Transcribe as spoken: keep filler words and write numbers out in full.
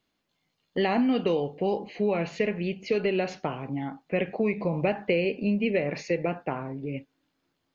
L'anno dopo fu al servizio della Spagna, per cui combatté in diverse battaglie.